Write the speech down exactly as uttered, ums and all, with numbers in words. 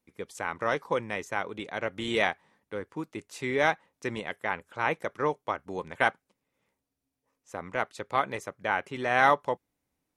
เกือบสามร้อยคนในซาอุดิอาระเบียโดยผู้ติดเชื้อจะมีอาการคล้ายกับโรคปอดบวมนะครับสำหรับเฉพาะในสัปดาห์ที่แล้วพบ